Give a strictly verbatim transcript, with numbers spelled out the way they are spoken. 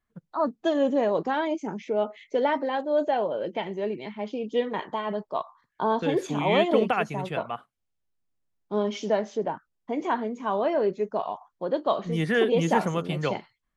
哦，对对对，我刚刚也想说，就拉布拉多在我的感觉里面还是一只蛮大的狗。呃，对，很巧，我属于有一只中大型小狗。犬吧。嗯，是的，是的，很巧很巧，我有一只狗，我的狗是你是特别小你是什么型的犬。品种？